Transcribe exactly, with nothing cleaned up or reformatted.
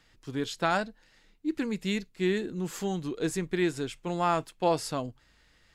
poder estar e permitir que, no fundo, as empresas, por um lado, possam